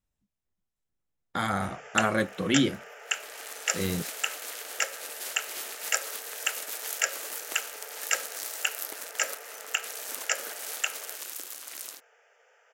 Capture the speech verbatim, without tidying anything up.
a, a la rectoría. Eh,